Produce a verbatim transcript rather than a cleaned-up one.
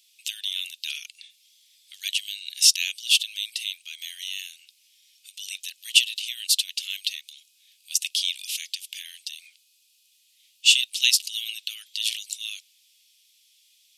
thirty on the dot. A regimen established and maintained by Marianne, who believed that rigid adherence to a timetable was the key to effective parenting. She had placed glow-in-the-dark digital clock